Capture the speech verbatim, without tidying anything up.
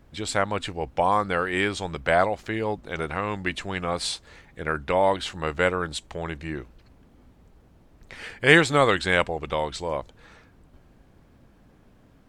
just how much of a bond there is on the battlefield and at home between us and our dogs from a veteran's point of view. And here's another example of a dog's love.